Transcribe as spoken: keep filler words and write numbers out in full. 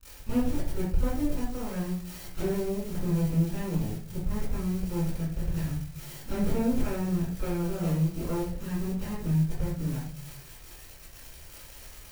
Patients reported F O S related to sleeping failure to pass on with the path until time for away the old having ever spoken of.